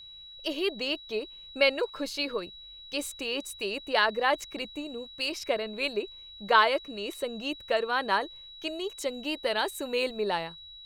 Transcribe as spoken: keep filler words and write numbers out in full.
ਇਹ ਦੇਖ ਕੇ ਮੈਨੂੰ ਖੁਸ਼ੀ ਹੋਈ ਕੀ ਸਟੇਜ 'ਤੇ ਤਿਆਗਰਾਜ ਕ੍ਰਿਤੀ ਨੂੰ ਪੇਸ਼ ਕਰਨ ਵੇਲੇ ਗਾਇਕ ਨੇ ਸੰਗੀਤਕਰਵਾਂ ਨਾਲ ਕਿੰਨੀ ਚੰਗੀ ਤਰ੍ਹਾਂ ਸੁਮੇਲ ਮਿਲਾਇਆ।